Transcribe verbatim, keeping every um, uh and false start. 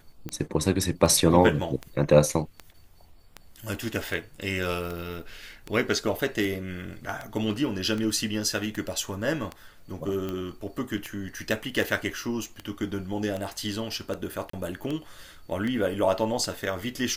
C'est pour ça que c'est passionnant et intéressant. Ouais, tout à fait. Et euh, ouais, parce qu'en fait, et, bah, comme on dit, on n'est jamais aussi bien servi que par soi-même. Donc, euh, pour peu que tu, tu t'appliques à faire quelque chose, plutôt que de demander à un artisan, je sais pas, de faire ton balcon, bon, lui, il, va, il aura tendance à faire vite les